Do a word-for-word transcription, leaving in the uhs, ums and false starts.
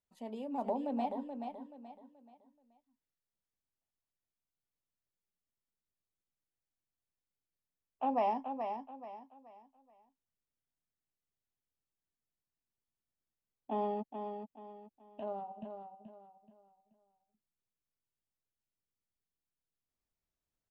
Xe điếu mà bốn mươi mét, bốn mươi mét. Có vẻ, có vẻ, có vẻ, có vẻ, có vẻ. Ừ, ừ, ừ, ừ, ừ, ừ, ừ.